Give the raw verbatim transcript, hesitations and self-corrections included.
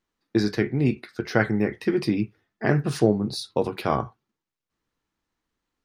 is a technique for tracking the activity and performance of a car.